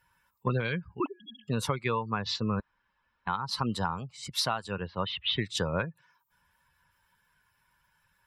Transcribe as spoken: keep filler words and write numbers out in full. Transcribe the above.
오늘 설교 말씀은 삼 장 십사 절에서 십칠 절